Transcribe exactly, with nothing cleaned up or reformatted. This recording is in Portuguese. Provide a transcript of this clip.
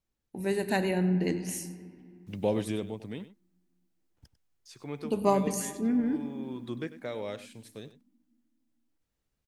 o vegetariano deles. Do Bob's dele é bom também? Você comentou Do comigo uma Bob's. vez Uhum. do, do B K, eu acho, não foi?